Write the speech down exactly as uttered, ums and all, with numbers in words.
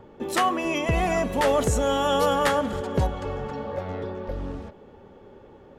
تو میپرسم